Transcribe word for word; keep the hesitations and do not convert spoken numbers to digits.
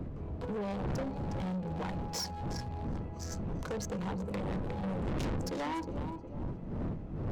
red and white. Of course, they have their emotions to that.